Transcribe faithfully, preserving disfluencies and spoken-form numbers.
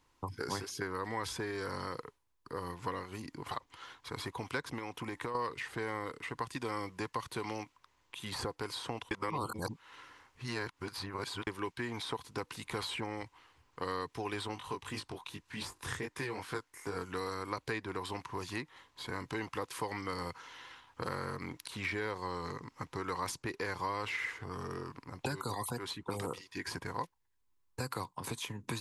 Non, C'est oui. c'est- c'est vraiment assez, euh, euh, voilà, ri- enfin, c'est assez complexe, mais en tous les cas, je fais, un- je fais partie d'un département qui s'appelle Centre d'un Oh, où génial. I A va se développer une sorte d'application euh, pour les entreprises pour qu'ils puissent traiter en fait le- le- la paye de leurs employés. C'est un peu une plateforme euh, euh, qui gère euh, un peu leur aspect R H, euh, un peu D'accord, en partie fait, aussi euh, comptabilité, et cetera. d'accord. En fait, j'ai une